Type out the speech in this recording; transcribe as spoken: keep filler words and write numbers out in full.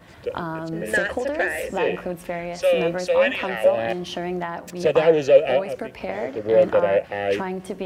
um, stakeholders. That includes various so, members so on anyhow, council, and ensuring that we so that are was a, always prepared and are I, I, trying to be